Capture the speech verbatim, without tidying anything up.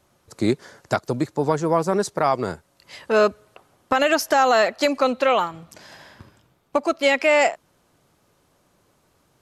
tak to bych považoval za nesprávné. Pane Dostále, k těm kontrolám. Pokud nějaké